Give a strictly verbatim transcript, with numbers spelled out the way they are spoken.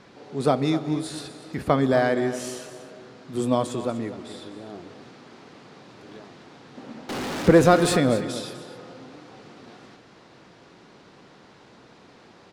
os amigos e familiares dos nossos amigos. Prezados senhores,